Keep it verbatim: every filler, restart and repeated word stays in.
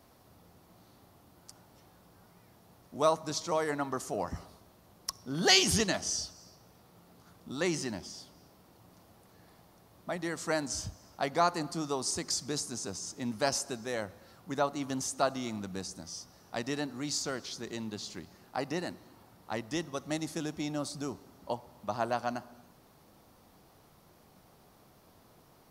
Wealth destroyer number four. Laziness. Laziness. My dear friends, I got into those six businesses, invested there, without even studying the business. I didn't research the industry. I didn't. I did what many Filipinos do. Oh, bahala ka na.